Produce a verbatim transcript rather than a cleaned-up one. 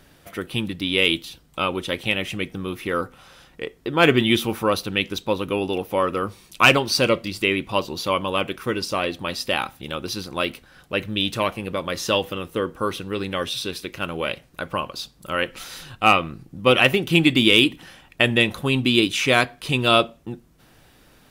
after king to d eight, uh, which I can't actually make the move here. It, it might have been useful for us to make this puzzle go a little farther. I don't set up these daily puzzles, so I'm allowed to criticize my staff. You know, this isn't like like me talking about myself in a third person, really narcissistic kind of way. I promise. All right. Um, but I think king to d eight, and then queen b eight check, king up.